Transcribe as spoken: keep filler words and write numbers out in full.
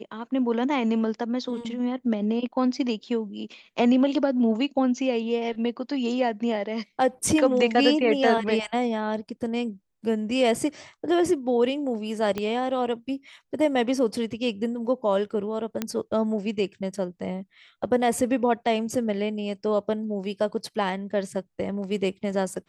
आपने बोला ना एनिमल, तब मैं सोच रही हम्म। हूँ यार मैंने कौन सी देखी होगी। एनिमल के बाद मूवी कौन सी आई है, मेरे को तो यही याद नहीं आ रहा है। अच्छी कब देखा था मूवी नहीं आ थिएटर रही में। है ना यार, कितने गंदी ऐसी, मतलब ऐसी बोरिंग मूवीज आ रही है यार। और अभी पता है, मैं भी सोच रही थी कि एक दिन तुमको कॉल करूँ और अपन मूवी देखने चलते हैं। अपन ऐसे भी बहुत टाइम से मिले नहीं है, तो अपन मूवी का कुछ प्लान कर सकते हैं, मूवी देखने जा सकते